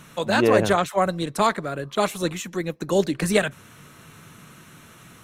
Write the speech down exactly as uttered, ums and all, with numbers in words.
Oh, that's yeah. why Josh wanted me to talk about it. Josh was like, you should bring up the gold dude because he had a